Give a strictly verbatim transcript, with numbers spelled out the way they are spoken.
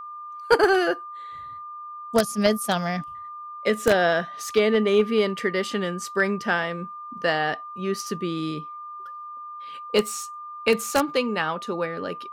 What's Midsummer? It's a Scandinavian tradition in springtime that used to be... It's it's something now to where, like,